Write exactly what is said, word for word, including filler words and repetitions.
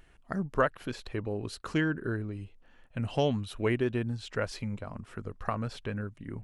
Our breakfast table was cleared early, and Holmes waited in his dressing gown for the promised interview.